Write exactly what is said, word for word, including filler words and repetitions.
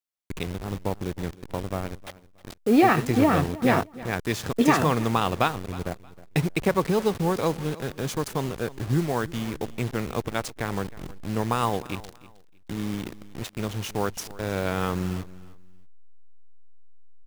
kinderen aan het babbelen die ook gevallen waren. Ja, het is ja, wel, ja, ja. ja, het is, het is ja. gewoon een normale baan inderdaad. En ik heb ook heel veel gehoord over een, een soort van uh, humor die op, in zo'n operatiekamer normaal is. Die misschien als een soort, um,